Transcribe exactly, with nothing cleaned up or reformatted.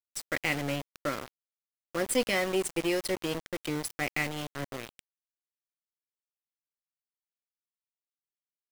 for Anime Pro. Once again, these videos are being produced by Annie and Andre.